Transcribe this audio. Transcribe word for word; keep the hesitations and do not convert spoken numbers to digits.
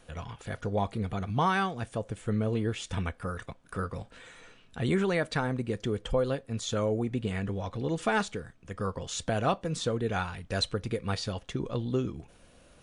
it off. After walking about a mile, I felt the familiar stomach gurgle. I usually have time to get to a toilet, and so we began to walk a little faster. The gurgle sped up, and so did I, desperate to get myself to a loo.